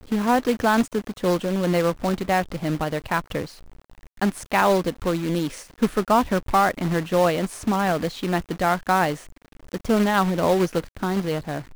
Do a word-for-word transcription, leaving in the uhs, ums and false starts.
He hardly glanced at the children when they were pointed out to him by their captors, and scowled at poor Eunice, who forgot her part in her joy and smiled as she met the dark eyes that till now had always looked kindly at her.